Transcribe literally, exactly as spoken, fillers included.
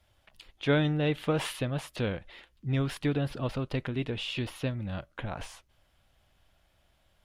During their first semester, new students also take a leadership seminar class.